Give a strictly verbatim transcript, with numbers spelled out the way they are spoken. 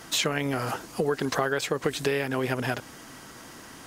showing uh, a work in progress real quick today. I know we haven't had